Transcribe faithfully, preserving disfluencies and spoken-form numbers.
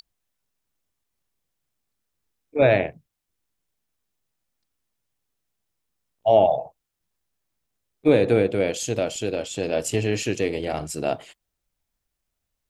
对，哦，对对对，是的，是的，是的，其实是这个样子的。